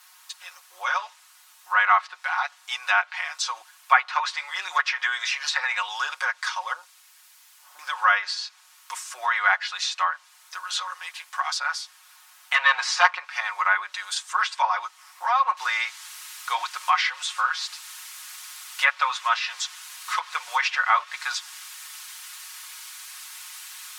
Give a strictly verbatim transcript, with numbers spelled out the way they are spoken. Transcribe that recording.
in oil right off the bat in that pan. So by toasting, really what you're doing is you're just adding a little bit of color to the rice before you actually start the risotto making process. And then the second pan, what I would do is, first of all, I would probably go with the mushrooms first. Get those mushrooms, cook the moisture out, because